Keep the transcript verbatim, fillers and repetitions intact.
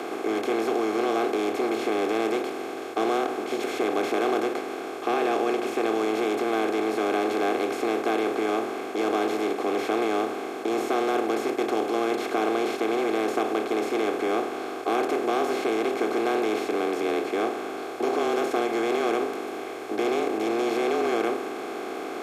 ülkemize uygun olan eğitim biçimini denedik ama hiçbir şey başaramadık. Hala on iki sene boyunca eğitim verdiğimiz öğrenciler eksinetler yapıyor, yabancı dil konuşamıyor. İnsanlar basit bir toplama ve çıkarma işlemini bile hesap makinesiyle yapıyor. Artık bazı şeyleri kökünden değiştirmemiz gerekiyor. Bu konuda sana güveniyorum. Beni dinleyeceğini umuyorum.